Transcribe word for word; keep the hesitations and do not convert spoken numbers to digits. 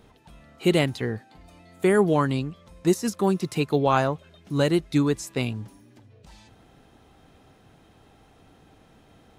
Hit enter. Fair warning, this is going to take a while. Let it do its thing.